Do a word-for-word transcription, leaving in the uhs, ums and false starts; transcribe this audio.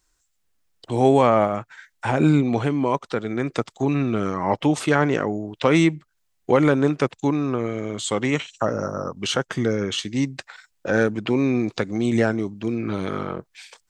وهو هل مهم اكتر ان انت تكون عطوف يعني او طيب، ولا ان انت تكون صريح آه، بشكل شديد، آه، بدون تجميل يعني، وبدون